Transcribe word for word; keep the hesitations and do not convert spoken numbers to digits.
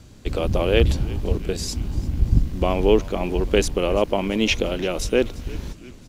կատարել, որպես բանվոր կամ որպես պրարապ ամեն ինչ կարելի ասել։